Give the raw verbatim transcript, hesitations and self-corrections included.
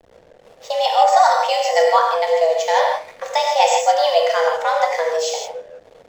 He may also appeal to the board in the future after he has fully recovered from the condition.